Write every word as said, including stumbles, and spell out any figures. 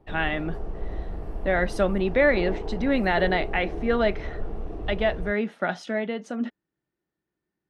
time, there are so many barriers to doing that, and I I feel like I get very frustrated sometimes